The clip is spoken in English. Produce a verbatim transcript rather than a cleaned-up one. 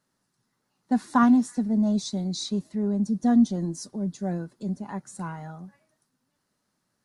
The finest of the nations she threw into dungeons or drove into exile.